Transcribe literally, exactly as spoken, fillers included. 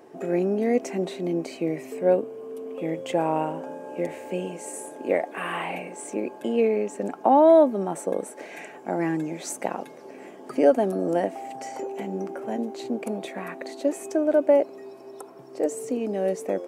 bring your attention into your throat, your jaw, your face, your eyes, your ears, and all the muscles around your scalp. Feel them lift and clench and contract just a little bit, just so you notice their